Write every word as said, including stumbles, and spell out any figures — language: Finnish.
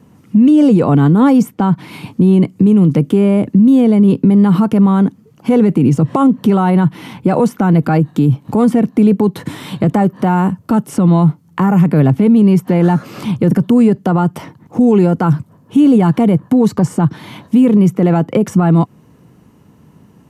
miljoona naista, niin minun tekee mieleni mennä hakemaan helvetin iso pankkilaina ja ostaa ne kaikki konserttiliput ja täyttää katsomo ärhäköillä feministeillä, jotka tuijottavat huuliota hiljaa kädet puuskassa, virnistelevät ex-vaimo